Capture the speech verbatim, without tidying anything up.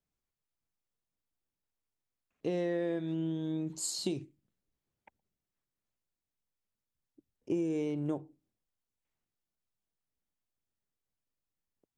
Em, sí. Eh, no.